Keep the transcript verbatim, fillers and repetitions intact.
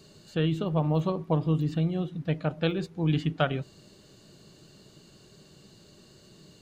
Se hizo famoso por sus diseños de carteles publicitarios.